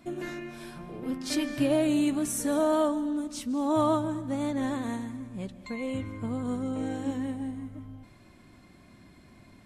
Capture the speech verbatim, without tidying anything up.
What you gave was so much more than I had prayed for.